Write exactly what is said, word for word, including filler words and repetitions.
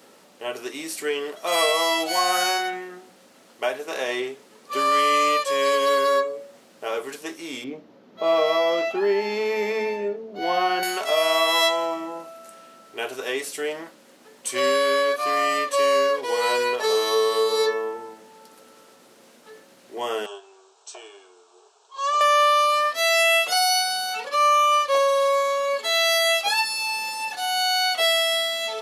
Now to the E string, oh, one. Back to the A, three, two. Now over to the E, oh, three, one, oh. Now to the A string, two, three, two, one, oh. One, two.